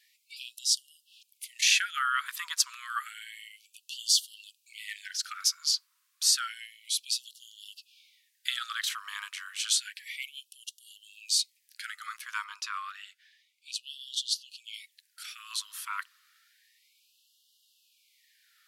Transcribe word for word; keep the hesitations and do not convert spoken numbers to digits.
not the soul. For Schiller, I think it's more uh, the peaceful analytics classes. So, specifically, like, analytics for managers, just like how do you approach problems, kind of going through that mentality, as well as just looking at causal factors.